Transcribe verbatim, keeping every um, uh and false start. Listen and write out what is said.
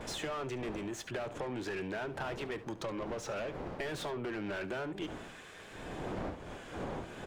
Şu an dinlediğiniz platform üzerinden takip et butonuna basarak en son bölümlerden ilk